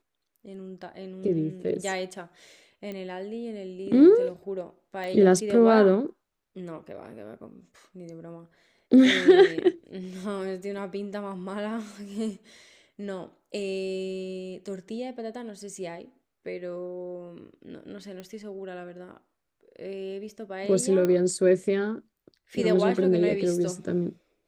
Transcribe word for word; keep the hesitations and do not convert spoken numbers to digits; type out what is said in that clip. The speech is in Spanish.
En un, ta- en ¿Qué un dices? ya hecha. En el Aldi y en el Lidl, ¿Mm? te lo juro. ¿Y Paella la has fideuá. probado? No, que va, que va, con- pf, ni de broma. Eh, no, es de una pinta más mala que... No, eh, tortilla de patata no sé si hay, pero no, no sé, no estoy segura, la verdad. Eh, he visto Pues si lo vi paella, en Suecia, no me fideuá es lo que no he sorprendería que lo visto. hubiese también.